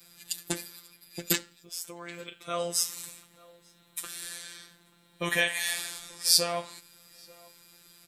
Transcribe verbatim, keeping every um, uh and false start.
the story that it tells. Okay, so